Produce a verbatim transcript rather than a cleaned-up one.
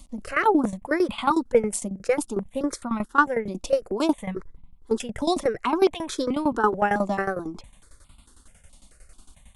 The cow was a great help in suggesting things for my father to take with him, and she told him everything she knew about Wild Island.